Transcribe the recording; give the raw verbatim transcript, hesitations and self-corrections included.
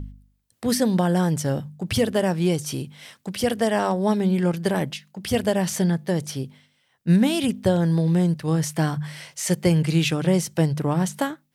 pus în balanță cu pierderea vieții, cu pierderea oamenilor dragi, cu pierderea sănătății, merită în momentul ăsta să te îngrijorezi pentru asta